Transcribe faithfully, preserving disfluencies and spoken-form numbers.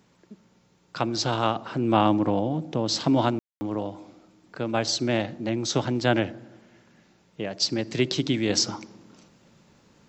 감사한 마음으로 또 사모한 마음으로 그 말씀의 냉수 한 잔을 이 아침에 들이키기 위해서